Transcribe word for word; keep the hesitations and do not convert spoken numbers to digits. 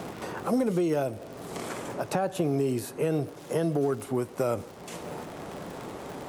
I'm going to be uh, attaching these in inboards with uh,